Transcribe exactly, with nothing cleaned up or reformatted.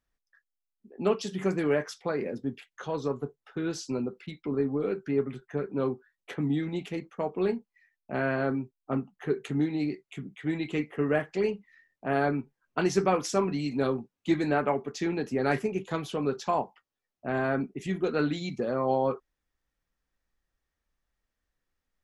not just because they were ex-players, but because of the person and the people they were, be able to, you know, communicate properly um, and co communicate communicate correctly. Um, and it's about somebody, you know, giving that opportunity. And I think it comes from the top. Um, if you've got a leader or